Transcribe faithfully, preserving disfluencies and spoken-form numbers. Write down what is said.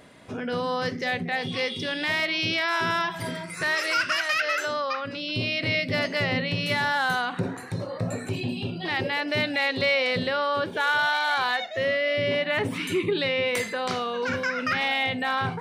रो चटक चुनरिया सरगद लो नीर गगरिया ननद न ले लो साथ रसीले दो नैना